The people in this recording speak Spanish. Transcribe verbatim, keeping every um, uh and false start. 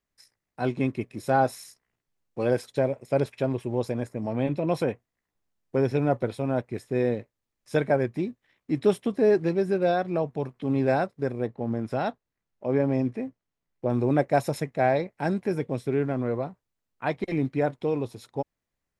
alguien que quizás pueda escuchar, estar escuchando su voz en este momento, no sé, puede ser una persona que esté cerca de ti, y entonces tú te debes de dar la oportunidad de recomenzar. Obviamente, cuando una casa se cae, antes de construir una nueva, hay que limpiar todos los escombros